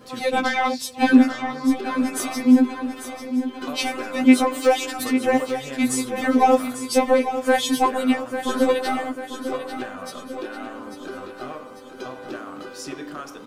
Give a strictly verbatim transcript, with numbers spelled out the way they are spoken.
Two pieces, two pounds, seasoning, up, down, so fresh, so you want your hands in your mouth, separate all crashes, all in your crashes, down, up, down, down, up, up, down. See the constant